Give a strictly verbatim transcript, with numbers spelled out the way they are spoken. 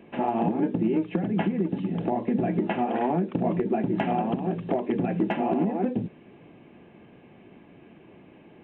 Hard, pigs try to get at you. Park it like it's hard, park it like it's hard, park it like it's hard.